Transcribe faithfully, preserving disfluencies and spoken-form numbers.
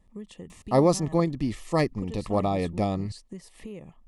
Richard, I wasn't going to be frightened at what I had done. This fear.